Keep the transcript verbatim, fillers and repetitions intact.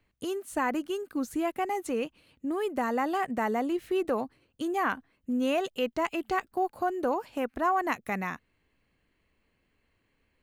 ᱤᱧ ᱥᱟᱹᱨᱤᱜᱤᱧ ᱠᱩᱥᱤ ᱟᱠᱟᱱᱟ ᱡᱮ ᱱᱩᱭ ᱫᱟᱞᱟᱞᱟᱜ ᱫᱟᱞᱟᱞᱤ ᱯᱷᱤ ᱫᱚ ᱤᱧᱟᱹᱜ ᱧᱮᱞ ᱮᱴᱟᱜ ᱮᱴᱟᱜ ᱠᱚ ᱠᱷᱚᱱ ᱫᱚ ᱦᱮᱯᱨᱟᱣ ᱟᱱᱟᱜ ᱠᱟᱱᱟ ᱾